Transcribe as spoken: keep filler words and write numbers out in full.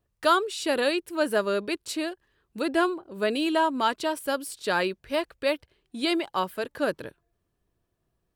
کم شرائط و ضوابط چھِ وھدم ؤنیلا ماچا سبٕز چایہِ پھیٚکھ پٮ۪ٹھ ییٚمہِ آفر خٲطرٕ؟